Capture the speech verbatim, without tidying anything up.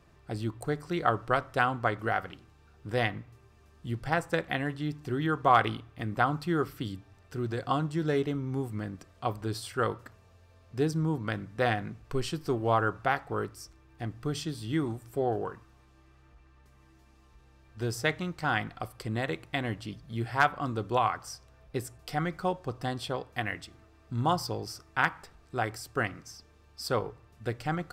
as you quickly are brought down by gravity. Then, you pass that energy through your body and down to your feet through the undulating movement of the stroke. This movement then pushes the water backwards and pushes you forward. The second kind of kinetic energy you have on the blocks is chemical potential energy. Muscles act like springs, so the chemical